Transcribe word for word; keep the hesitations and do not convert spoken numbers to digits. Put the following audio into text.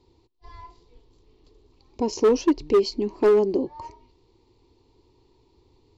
послушать песню холодок